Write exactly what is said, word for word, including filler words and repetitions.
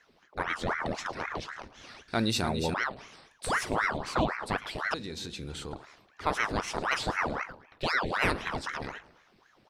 那你想，我们这件事情的时候，